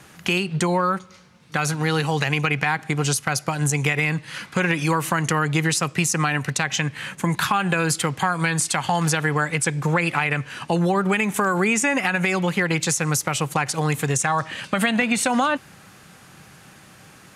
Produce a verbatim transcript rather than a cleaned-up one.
gate door doesn't really hold anybody back. People just press buttons and get in. Put it at your front door. Give yourself peace of mind and protection from condos to apartments to homes everywhere. It's a great item. Award-winning for a reason and available here at H S N with special flex only for this hour. My friend, thank you so much.